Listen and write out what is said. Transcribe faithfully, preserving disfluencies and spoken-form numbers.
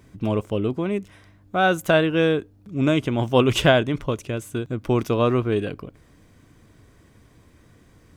ما رو فالو کنید و از طریق اونایی که ما فالو کردیم پادکست پرتغال رو پیدا کنید.